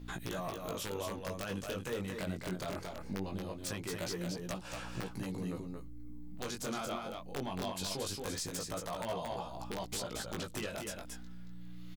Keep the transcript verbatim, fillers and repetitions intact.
Ja, ja sulla on, sulla on tai nyt vielä teini-ikäinen tytär, mulla on jo senkin ikäisiä, mutta, mutta niin kuin, voisit sä nähdä oman lapsen, suosittelisit tätä alaa lapselle, kun sä tiedät,